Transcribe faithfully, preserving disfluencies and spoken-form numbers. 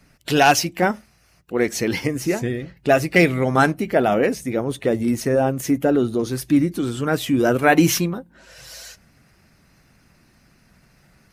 clásica por excelencia, sí. Clásica y romántica a la vez, digamos que allí se dan cita los dos espíritus, es una ciudad rarísima.